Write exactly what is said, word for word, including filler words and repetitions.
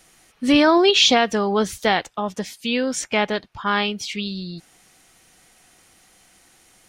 The only shadow was that of the few scattered pine trees.